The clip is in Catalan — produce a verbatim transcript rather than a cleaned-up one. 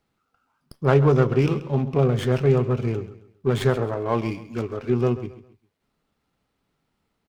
L'aigua d'abril omple la gerra i el barril, la gerra de l'oli i el barril del vi.